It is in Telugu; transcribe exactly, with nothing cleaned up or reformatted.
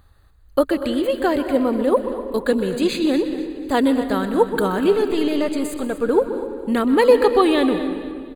ఒక టీవీ కార్యక్రమంలో ఒక మెజీషియన్ తనను తాను గాలిలో తేలేలా చేసుకున్నప్పుడు నమ్మలేకపోయాను.